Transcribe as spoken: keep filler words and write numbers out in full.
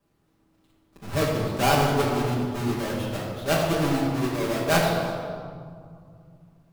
Because that is what we need to do with our stars. That's what we need to do with our, that's